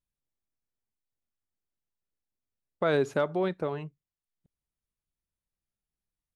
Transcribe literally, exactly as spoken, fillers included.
Parece ser a boa então, hein?